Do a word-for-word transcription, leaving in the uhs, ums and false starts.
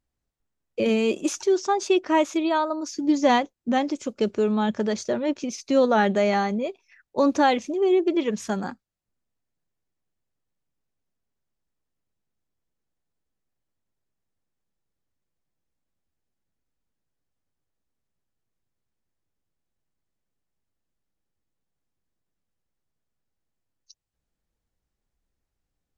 Ee, istiyorsan şey Kayseri yağlaması güzel. Ben de çok yapıyorum arkadaşlarım. Hep istiyorlar da yani. Onun tarifini verebilirim sana.